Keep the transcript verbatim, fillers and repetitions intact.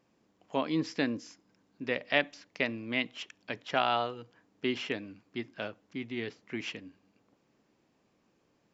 For instance, the apps can match a child patient with a paediatrician.